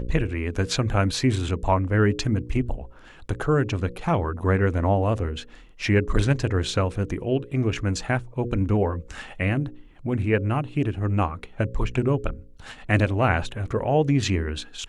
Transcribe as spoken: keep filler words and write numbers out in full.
pity that sometimes seizes upon very timid people, the courage of the coward greater than all others, she had presented herself at the old Englishman's half-open door, and, when he had not heeded her knock, had pushed it open, and at last, after all these years,